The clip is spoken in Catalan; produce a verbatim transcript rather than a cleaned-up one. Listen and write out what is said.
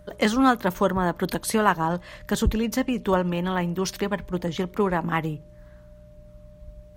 És una altra forma de protecció legal que s'utilitza habitualment a la indústria per protegir el programari.